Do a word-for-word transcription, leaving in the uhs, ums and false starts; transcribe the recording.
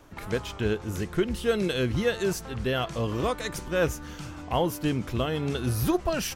Quetschte Sekündchen. Hier ist der Rock Express aus dem kleinen Super